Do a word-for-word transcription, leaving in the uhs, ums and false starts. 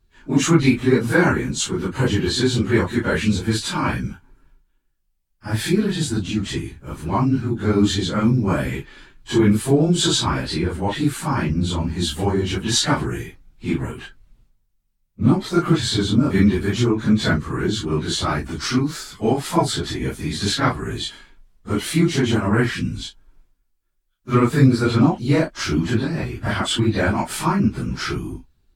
which were deeply at variance with the prejudices and preoccupations of his time. I feel it is the duty of one who goes his own way to inform society of what he finds on his voyage of discovery, he wrote. Not the criticism of individual contemporaries will decide the truth or falsity of these discoveries, but future generations. There are things that are not yet true today. Perhaps we dare not find them true.